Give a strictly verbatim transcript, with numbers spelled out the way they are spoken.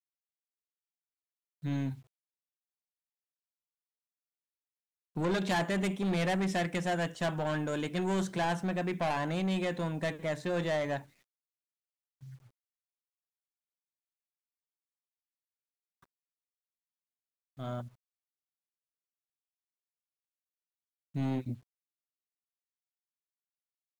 हम्म। वो लोग चाहते थे कि मेरा भी सर के साथ अच्छा बॉन्ड हो, लेकिन वो उस क्लास में कभी पढ़ाने ही नहीं गए, तो उनका कैसे हो जाएगा। हाँ। हम्म।